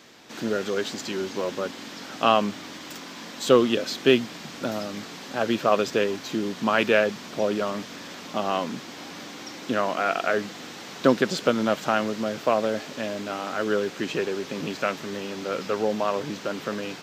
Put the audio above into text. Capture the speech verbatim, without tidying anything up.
Congratulations to you as well, bud. Um, so yes, big um, happy Father's Day to my dad, Paul Young. Um, you know, I, I don't get to spend enough time with my father, and uh, I really appreciate everything he's done for me and the, the role model he's been for me.